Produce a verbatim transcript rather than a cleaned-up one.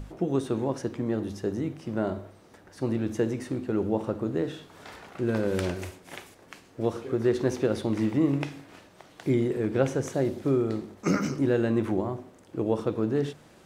Pour recevoir cette lumière du tzaddik qui va, parce qu'on dit le tzaddik, celui qui a le Ruach HaKodesh, le Ruach HaKodesh, l'inspiration divine, et grâce à ça, il peut, il a la névoie, le Ruach HaKodesh.